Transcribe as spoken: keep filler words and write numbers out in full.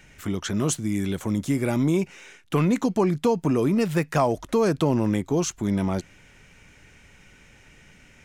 Φιλοξενώ στη τηλεφωνική γραμμή τον Νίκο Πολιτόπουλο. Είναι δεκαοκτώ ετών ο Νίκος που είναι μαζί.